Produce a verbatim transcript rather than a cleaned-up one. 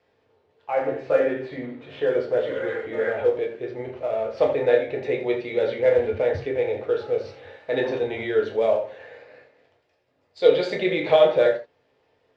I'm excited to, to share this message with you, and I hope it is uh, something that you can take with you as you head into Thanksgiving and Christmas and into the new year as well. So just to give you context,